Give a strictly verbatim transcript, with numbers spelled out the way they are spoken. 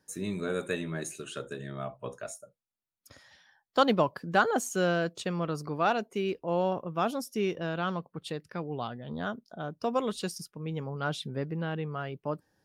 Svim gledateljima i slušateljima podcasta. Toni Bok, danas ćemo razgovarati o važnosti ranog početka ulaganja. To vrlo često spominjemo u našim webinarima i podcastima.